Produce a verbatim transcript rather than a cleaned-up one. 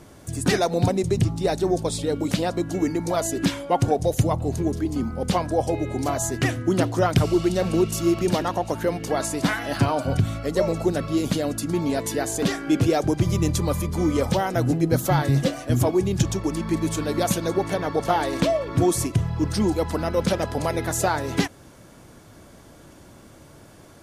Still, I'm money baby, dear Joe was here, we can't be going in Mwase. Wako Bofuako who be him, or Pambo Hobukumase. When your crank, I will be a moti, be Manako Trempoise, and how, and Yamukuna dear here on Timinia Tiase. Maybe I will begin into my figure, Juana will be the fire, and for winning to two Nipi to Navias and a weapon I will buy. Mosi, who drew upon another pen upon Monica Sai.